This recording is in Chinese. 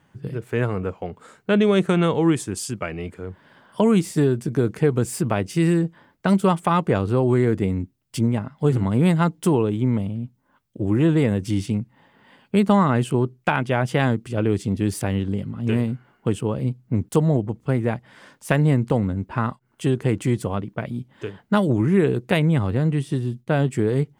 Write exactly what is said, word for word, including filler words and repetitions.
对，非常的红。那另外一颗呢 Oris 的四百那一颗 Oris 的这个 Caleb 四百，其实当初他发表的时候我也有点惊讶，为什么？因为他做了一枚五日链的机芯，因为通常来说大家现在比较流行就是三日链嘛，因为会说哎，你周末不配在三天动能它就是可以继续走到礼拜一。对，那五日的概念好像就是大家觉得哎，